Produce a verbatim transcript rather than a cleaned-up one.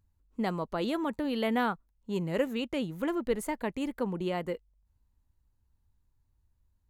நம்ம பையன் மட்டும் இல்லனா இந்நேரம் வீட்டை இவ்வளவு பெருசா கட்டியிருக்க முடியாது.